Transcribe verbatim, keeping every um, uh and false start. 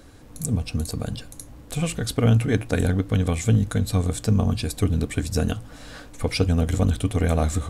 Zobaczymy, co będzie. Troszeczkę eksperymentuję tutaj jakby, ponieważ wynik końcowy w tym momencie jest trudny do przewidzenia. W poprzednio nagrywanych tutorialach